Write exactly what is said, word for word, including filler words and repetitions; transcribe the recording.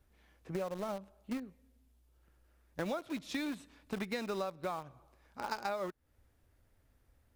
to be able to love you. And once we choose to begin to love God, I, I,